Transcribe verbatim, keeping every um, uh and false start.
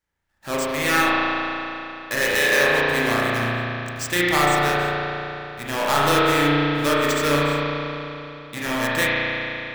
helps me out, it, it, it helps you out, you know. Stay positive. You know, I love you, love yourself, you know, and think